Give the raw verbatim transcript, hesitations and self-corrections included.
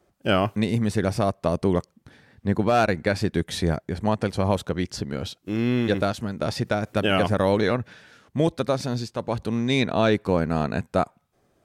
Joo. Niin ihmisillä saattaa tulla niinku väärinkäsityksiä, jos mä ajattelin, että se on hauska vitsi myös, mm. ja täsmentää sitä, että mikä Joo. se rooli on. Mutta tässä on siis tapahtunut niin aikoinaan, että